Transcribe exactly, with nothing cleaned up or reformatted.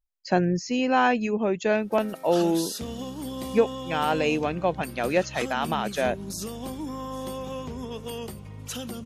陳師奶要去將軍澳沃雅里搵個朋友一齊打麻雀